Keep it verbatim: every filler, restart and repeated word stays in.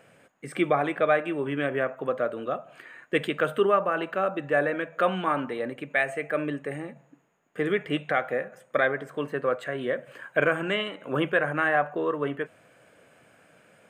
इसकी बहाली कब आएगी वो भी मैं अभी आपको बता दूंगा। देखिए, कस्तूरबा बालिका विद्यालय में कम मानदेय यानी कि पैसे कम मिलते हैं, फिर भी ठीक ठाक है, प्राइवेट स्कूल से तो अच्छा ही है। रहने वहीं पे रहना है आपको और वहीं पे